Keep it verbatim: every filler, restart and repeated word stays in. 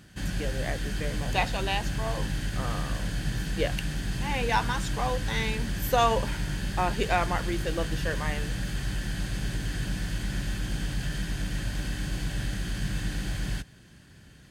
together at this very moment. That's your last scroll? Um, yeah. Hey, y'all, my scroll thing. So, uh, he, uh, Mark Reed said, love the shirt, Miami.